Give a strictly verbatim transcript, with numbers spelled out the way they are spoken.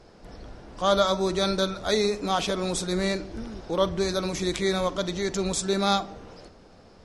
قال أبو جندل أي معشر المسلمين أرد إلى المشركين وقد جئت مسلما